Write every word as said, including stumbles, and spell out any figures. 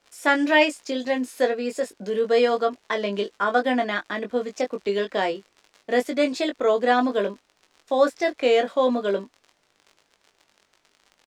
sunrise children's services ദുരുപയോഗം അല്ലെങ്കിൽ അവഗണന അനുഭവിച്ച കുട്ടികൾക്കായി റെസിഡൻഷ്യൽ പ്രോഗ്രാമുകളും ഫോസ്റ്റർ കെയർ ഹോമുകളും